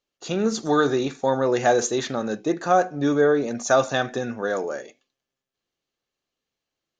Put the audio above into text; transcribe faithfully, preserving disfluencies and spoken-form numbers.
Kingsworthy formerly had a station on the Didcot, Newbury and Southampton Railway.